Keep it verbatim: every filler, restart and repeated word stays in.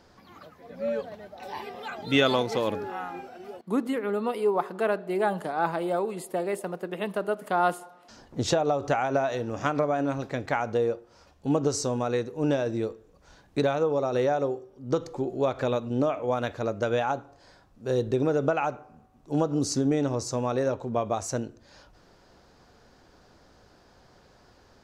biyo looga soo orday guddi culimo iyo waxgarad deegaanka ah ayaa u istaagay samata bixinta dadkaas insha Allah ta'ala in waxaan rabaa inaan halkan ka cadeeyo ummadda Soomaaliyeed u naadiyo iraahdo walaalayaalow dadku waa kala nooc waana kala dabeecad degmada Balcad ummad muslimiin oo Soomaaliyeed ku baabacsan